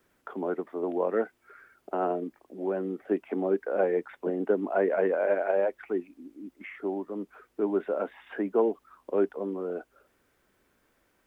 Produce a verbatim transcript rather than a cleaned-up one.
come out of the water. And when they came out, I explained them. I, I, I actually showed them there was a seagull out on the